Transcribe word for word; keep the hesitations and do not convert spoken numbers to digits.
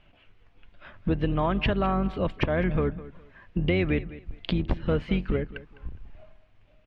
With the nonchalance of childhood, David keeps her secret.